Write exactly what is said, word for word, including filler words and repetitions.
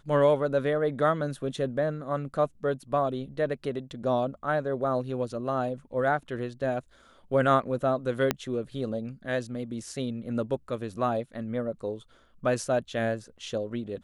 Moreover, the very garments which had been on Cuthbert's body, dedicated to God, either while he was alive or after his death, were not without the virtue of healing, as may be seen in the book of his life and miracles, by such as shall read it.